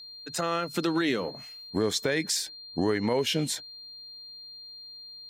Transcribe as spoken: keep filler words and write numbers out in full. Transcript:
The time for the real. Real stakes, real emotions,